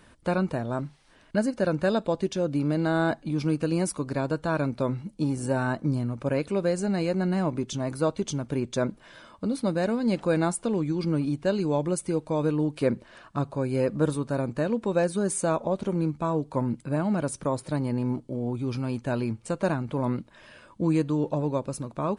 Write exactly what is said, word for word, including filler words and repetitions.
Tarantela. Naziv Tarantela potiče od imena južnoitalijanskog grada Taranto i za njeno poreklo vezana je jedna neobična, egzotična priča, odnosno verovanje koje je nastalo u južnoj Italiji u oblasti oko ove luke, a koje brzu tarantelu povezuje sa otrovnim paukom, veoma rasprostranjenim u južnoj Italiji, sa tarantulom. U jedu ovog opasnog pauka